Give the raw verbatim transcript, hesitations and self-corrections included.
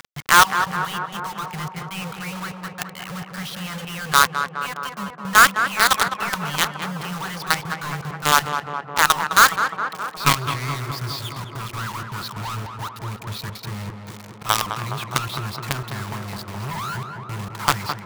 how the way people look at us, if they agree with, with Christianity or not. We have to not hear or hear man and do what is right in the eyes of God at all times. So in James, this is what goes right with this one, fourteen through sixteen. Um, each person is tempted when he is alone and enticed